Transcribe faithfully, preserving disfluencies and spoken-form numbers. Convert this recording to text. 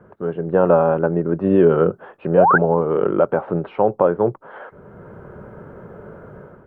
Ouais, j'aime bien la, la mélodie, euh, j'aime bien comment euh, la personne chante, par exemple.